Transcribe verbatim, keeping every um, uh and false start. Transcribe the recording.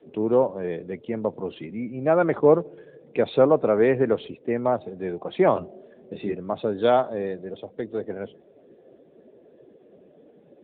futuro eh, de quién va a producir. Y, y nada mejor que hacerlo a través de los sistemas de educación, es decir, más allá eh, de los aspectos de generación